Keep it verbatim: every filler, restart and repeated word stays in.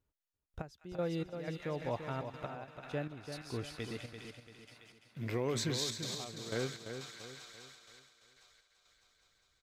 پس بیایید یک جا با هم به جنیس گوش بدهیم. Roses are red.